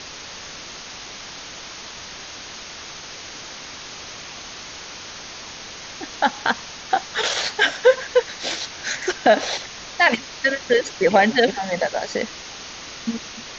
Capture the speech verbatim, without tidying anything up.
那你真的是喜欢这方面的东西？